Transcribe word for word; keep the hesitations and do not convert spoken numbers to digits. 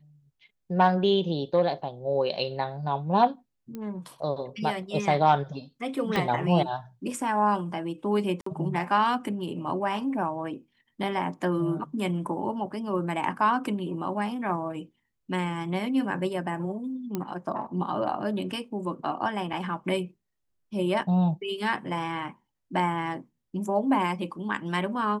Mang đi thì tôi lại phải ngồi ấy nắng nóng lắm. Ừ. Ở Bây giờ bạn ở Sài nha, Gòn thì nói chung cũng chỉ là tại nóng thôi vì à. biết sao không, tại vì tôi thì tôi Ừ. cũng đã có kinh nghiệm mở quán rồi, nên là từ Ừ. góc nhìn của một cái người mà đã có kinh nghiệm mở quán rồi, mà nếu như mà bây giờ bà muốn mở tổ mở ở những cái khu vực ở làng đại học đi, thì á Ừ. tiên á là bà vốn bà thì cũng mạnh mà đúng không.